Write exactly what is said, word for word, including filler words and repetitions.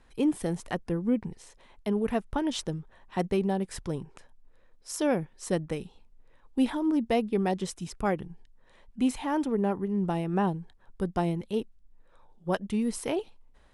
incensed at their rudeness, and would have punished them had they not explained. "Sir," said they, "we humbly beg your Majesty's pardon. These hands were not written by a man, but by an ape." "What do you say?"